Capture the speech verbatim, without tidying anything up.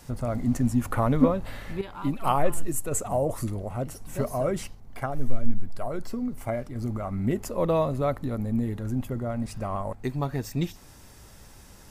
Tagen intensiv Karneval. In Aals ist das auch so. Hat für euch Karneval eine Bedeutung? Feiert ihr sogar mit oder sagt ihr, nee, nee, da sind wir gar nicht da? Ich mache jetzt nicht